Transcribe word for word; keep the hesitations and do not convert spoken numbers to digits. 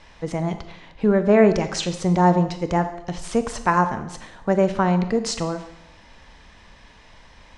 was in it, who were very dexterous in diving to the depth of six fathoms, where they find good store